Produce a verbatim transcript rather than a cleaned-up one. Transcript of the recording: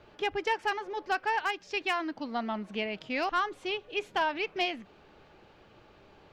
Yapacaksanız mutlaka ayçiçek yağını kullanmanız gerekiyor. Hamsi, istavrit, mezgit.